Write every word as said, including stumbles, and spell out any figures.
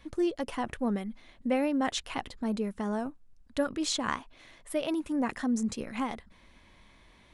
Simply a kept woman, very much kept, my dear fellow. Don't be shy. Say anything that comes into your head.